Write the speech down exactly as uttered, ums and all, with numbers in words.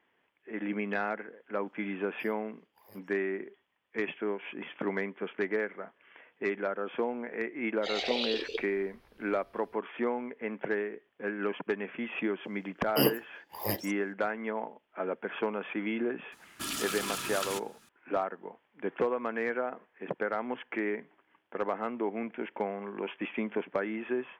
eliminar la utilización de estos instrumentos de guerra. Y la razón, y la razón es que la proporción entre los beneficios militares y el daño a las personas civiles es demasiado largo. De toda manera, esperamos que trabajando juntos con los distintos países